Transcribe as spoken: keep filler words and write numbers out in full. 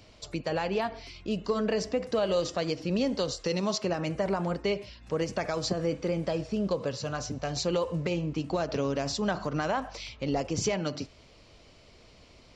hospitalaria. Y con respecto a los fallecimientos, tenemos que lamentar la muerte por esta causa de treinta y cinco personas en tan solo veinticuatro horas. Una jornada en la que se han noticiado